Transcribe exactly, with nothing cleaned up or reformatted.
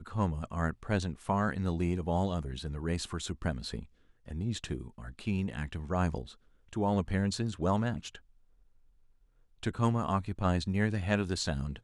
Tacoma are at present far in the lead of all others in the race for supremacy, and these two are keen, active rivals, to all appearances well matched. Tacoma occupies near the head of the sound